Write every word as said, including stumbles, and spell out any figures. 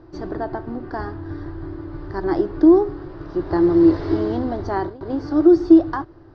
bisa bertatap muka. Karena itu kita ingin mencari solusi apa